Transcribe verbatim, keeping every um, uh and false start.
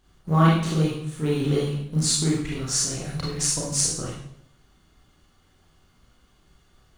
lightly, freely, unscrupulously and irresponsibly.